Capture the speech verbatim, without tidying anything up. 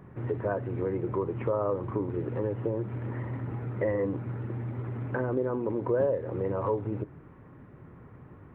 Tekashi is ready to go to trial and prove his innocence. And, I mean, I'm, I'm glad. I mean, I hope he can